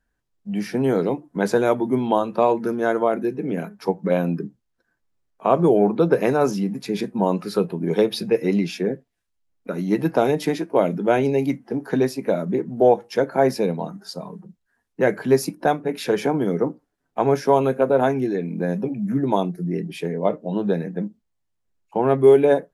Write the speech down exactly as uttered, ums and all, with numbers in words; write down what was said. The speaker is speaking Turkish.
Düşünüyorum. Mesela bugün mantı aldığım yer var dedim ya. Çok beğendim. Abi orada da en az yedi çeşit mantı satılıyor. Hepsi de el işi. Ya yedi tane çeşit vardı. Ben yine gittim klasik abi bohça Kayseri mantısı aldım. Ya klasikten pek şaşamıyorum. Ama şu ana kadar hangilerini denedim? Gül mantı diye bir şey var. Onu denedim. Sonra böyle